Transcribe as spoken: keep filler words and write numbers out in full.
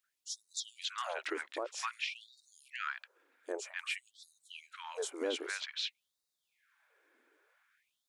He's not attractive, but she's right, and she's you call Miss Bessie.